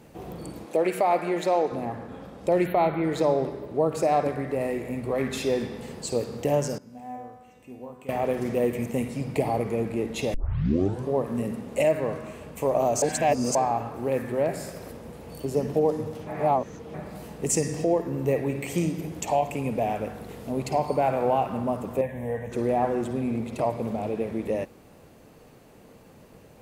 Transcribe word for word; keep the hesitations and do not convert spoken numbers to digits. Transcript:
thirty-five years old now. thirty-five years old, works out every day, in great shape. So it doesn't matter if you work out every day, if you think you got to go get checked. More important than ever for us. That's why red dress is important. Now, it's important that we keep talking about it. And we talk about it a lot in the month of February, but the reality is we need to be talking about it every day.